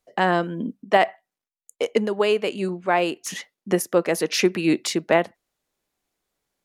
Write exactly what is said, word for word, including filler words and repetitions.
um, that in the way that you write this book as a tribute to Berta,